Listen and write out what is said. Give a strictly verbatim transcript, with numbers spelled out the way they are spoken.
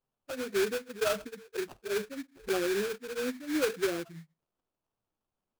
Eine Rede bedarf jetzt entsprechend Quellen informiert werden.